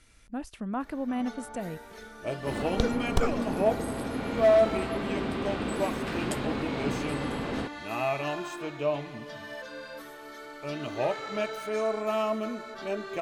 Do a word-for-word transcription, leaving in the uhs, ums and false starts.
Most remarkable man of his day. Het begon met een hop waarin je kon wachten op de bussen naar Amsterdam. Een hok met veel ramen, men